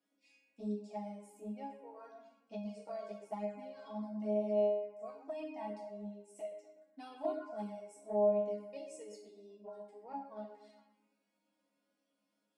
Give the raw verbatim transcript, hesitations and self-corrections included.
We can see therefore in this part exactly on the work plane that we set. Now work planes or the faces we want to work on